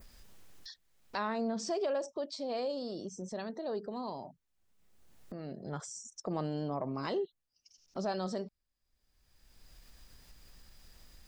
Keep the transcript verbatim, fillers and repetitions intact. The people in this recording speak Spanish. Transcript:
Ay, no sé, yo lo escuché y, y sinceramente lo vi como, mm, no s- como normal. O sea, no sentí